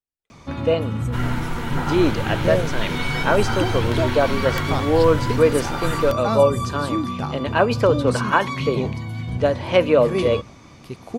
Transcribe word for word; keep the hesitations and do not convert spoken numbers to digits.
Then, indeed, at that time, Aristotle was regarded as the world's greatest thinker of all time, and Aristotle had claimed that heavy objects